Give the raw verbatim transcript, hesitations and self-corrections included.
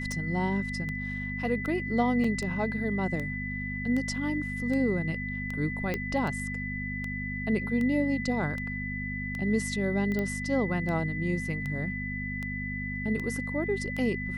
laughed and laughed and had a great longing to hug her mother, and the time flew, and it grew quite dusk, and it grew nearly dark, and Mister Arundel still went on amusing her, and it was a quarter to eight before